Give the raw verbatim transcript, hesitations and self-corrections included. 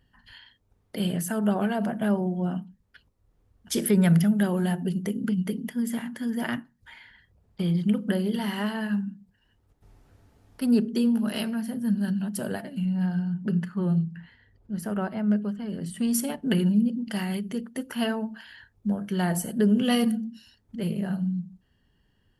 Để sau đó là bắt đầu ờ, chị phải nhẩm trong đầu là bình tĩnh, bình tĩnh, thư giãn, thư giãn. Để đến lúc đấy là cái nhịp tim của em nó sẽ dần dần nó trở lại ờ, bình thường. Rồi sau đó em mới có thể suy xét đến những cái tiếp tiếp theo. Một là sẽ đứng lên để